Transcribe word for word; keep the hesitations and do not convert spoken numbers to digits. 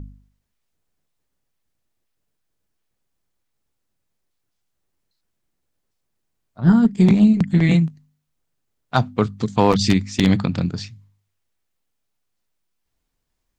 Ah, qué bien, qué bien. Ah, por, por favor, sí, sígueme contando, sí.